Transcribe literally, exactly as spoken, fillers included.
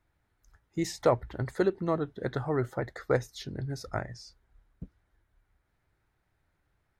He stopped, and Philip nodded at the horrified question in his eyes.